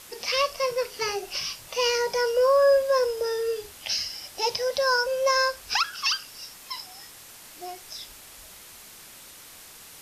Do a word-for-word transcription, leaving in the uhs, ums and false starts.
thái thân phật theo ta mũi và mừng để thu đông lo.